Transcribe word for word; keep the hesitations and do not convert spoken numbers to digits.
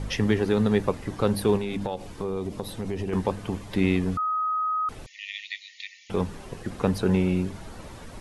invece secondo me fa più canzoni pop che possono piacere un po' a tutti, più canzoni